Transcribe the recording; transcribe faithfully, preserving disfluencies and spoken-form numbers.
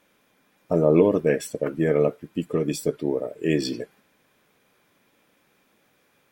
Alla loro destra vi era la più piccola di statura, esile.